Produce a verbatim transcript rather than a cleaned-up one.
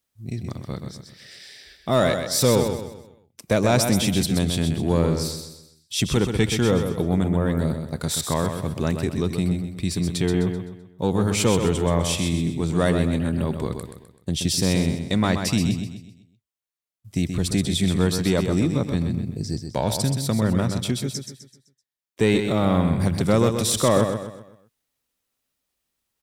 These motherfuckers. All right, so that last thing she just mentioned was she put a picture of a woman wearing a like a scarf, a blanket-looking piece of material over her shoulders while she was writing in her notebook. And she's saying M I T, the prestigious university, I believe, up in, is it Boston, somewhere in Massachusetts? They um, have developed a scarf